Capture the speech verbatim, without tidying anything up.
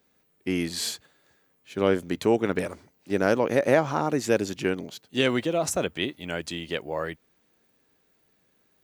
is, should I even be talking about him? You know, like how hard is that as a journalist? Yeah, we get asked that a bit. You know, do you get worried?